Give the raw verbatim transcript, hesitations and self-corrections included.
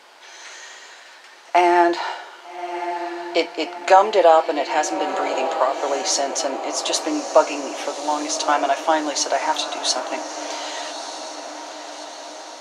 And it, it gummed it up, and it hasn't been breathing properly since, and it's just been bugging me for the longest time, and I finally said I have to do something.